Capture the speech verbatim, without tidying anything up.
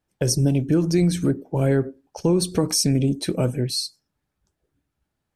As many buildings require close proximity to others.